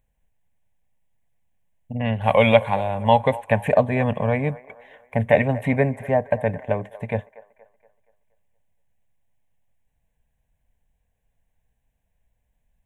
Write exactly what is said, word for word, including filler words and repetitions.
مم، هقول لك على موقف كان في قضية من قريب. كان تقريبا في بنت فيها اتقتلت لو تفتكر.